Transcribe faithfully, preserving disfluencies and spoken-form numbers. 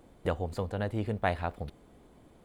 เดี๋ยวผมส่งเจ้าหน้าที่ขึ้นไปครับผม